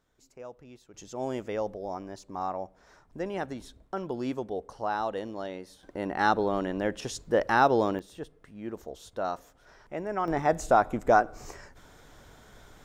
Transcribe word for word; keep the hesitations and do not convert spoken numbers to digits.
tailpiece, which is only available on this model. Then you have these unbelievable cloud inlays in abalone, and they're just, the abalone is just beautiful stuff. And then on the headstock, you've got